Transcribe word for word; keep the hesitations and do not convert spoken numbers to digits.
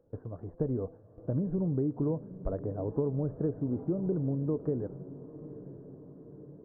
su magisterio. También son un vehículo para que el autor muestre su visión del mundo Keller.